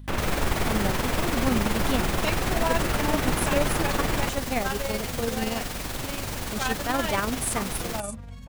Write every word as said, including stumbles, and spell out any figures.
And the room began. Put the crowd had scarcely touched her hair before the closing went, and she fell down senseless.